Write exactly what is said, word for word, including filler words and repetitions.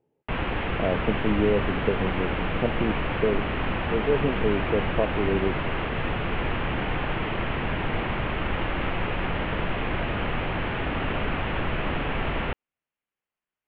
Uh, Central Europe is definitely a country, so it wasn't a well populated